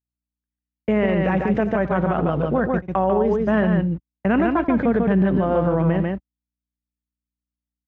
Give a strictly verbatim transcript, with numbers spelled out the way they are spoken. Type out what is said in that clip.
And I think that's why I talk about love at work. It's always been, and I'm not talking codependent love or romance.